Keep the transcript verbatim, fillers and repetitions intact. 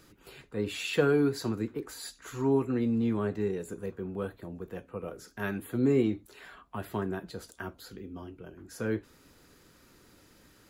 They show some of the extraordinary new ideas that they've been working on with their products. And for me, I find that just absolutely mind-blowing. So